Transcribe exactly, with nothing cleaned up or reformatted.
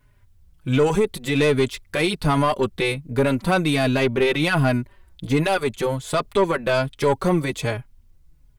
ਲੋਹਿਤ ਜ਼ਿਲ੍ਹੇ ਵਿੱਚ ਕਈ ਥਾਵਾਂ ਉੱਤੇ ਗ੍ਰੰਥਾਂ ਦੀਆਂ ਲਾਇਬ੍ਰੇਰੀਆਂ ਹਨ, ਜਿਨ੍ਹਾਂ ਵਿੱਚੋਂ ਸਭ ਤੋਂ ਵੱਡਾ ਚੌਖਮ ਵਿੱਚ ਹੈ।